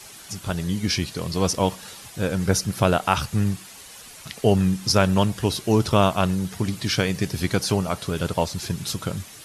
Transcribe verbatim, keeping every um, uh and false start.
Pandemiegeschichte und sowas auch äh, im besten Falle achten, um sein Nonplusultra an politischer Identifikation aktuell da draußen finden zu können.